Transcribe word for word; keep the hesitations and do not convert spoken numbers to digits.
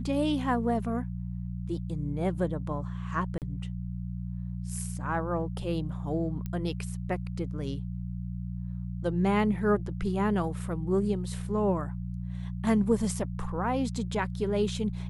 day, however, the inevitable happened. Cyril came home unexpectedly. The man heard the piano from William's floor, and with a surprised ejaculation